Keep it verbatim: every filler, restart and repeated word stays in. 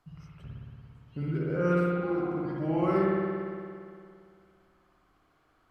And as for the boy,